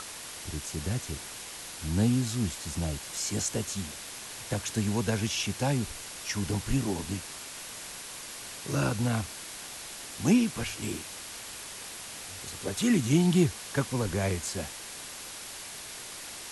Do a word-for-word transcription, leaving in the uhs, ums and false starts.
Председатель наизусть знает все статьи, так что его даже считают чудом природы. Ладно, мы пошли. Заплатили деньги, как полагается.